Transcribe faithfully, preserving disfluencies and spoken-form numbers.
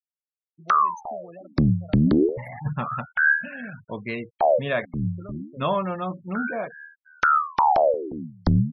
Ok, mira, no, no, no, nunca.